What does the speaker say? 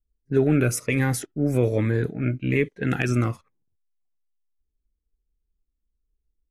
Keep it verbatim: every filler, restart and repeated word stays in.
Sohn des Ringers Uwe Rommel und lebt in Eisenach.